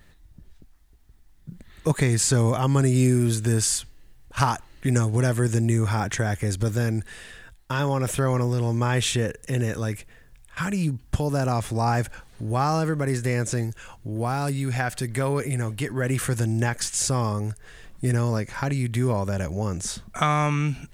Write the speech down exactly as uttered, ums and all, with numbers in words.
okay, so I'm going to use this hot, you know, whatever the new hot track is, but then I want to throw in a little my shit in it. Like, how do you pull that off live while everybody's dancing, while you have to go, you know, get ready for the next song? You know, like, how do you do all that at once? Um,